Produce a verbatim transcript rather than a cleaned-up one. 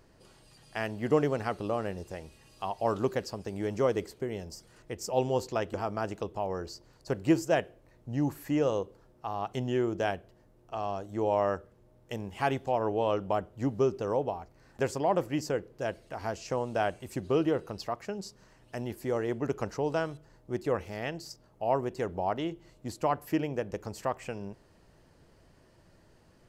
and you don't even have to learn anything uh, or look at something. You enjoy the experience. It's almost like you have magical powers. So it gives that new feel uh, in you that uh, you are in Harry Potter world, but you built the robot. There's a lot of research that has shown that if you build your constructions and if you are able to control them with your hands or with your body, you start feeling that the construction